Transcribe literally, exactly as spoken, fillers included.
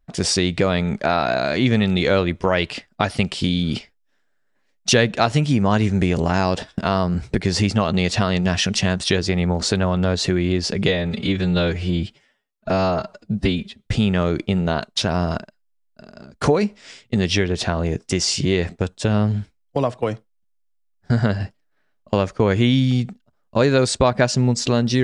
to see going, uh, even in the early break. I think he, Jake, I think he might even be allowed um, because he's not in the Italian national champs jersey anymore, so no one knows who he is again, even though he uh, beat Pino in that uh, uh, Koi in the Giro d'Italia this year. But um, Olaf Koi. Olaf Koi. He, oh, yeah, that was Sparkassen Münsterland Giro.